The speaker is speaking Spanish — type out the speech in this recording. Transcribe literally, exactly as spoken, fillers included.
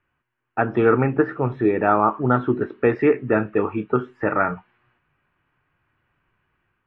Anteriormente se consideraba una subespecie de anteojitos serrano.